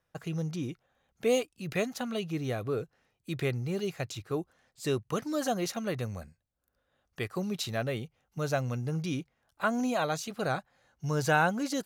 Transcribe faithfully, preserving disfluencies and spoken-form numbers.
आं सानाखैमोन दि बे इभेन्ट सामलायगिरियाबो इभेन्टनि रैखाथिखौ जोबोद मोजाङै सामलायदोंमोन। बेखौ मिथिनानै मोजां मोनदों दि आंनि आलासिफोरा मोजाङै जोथोन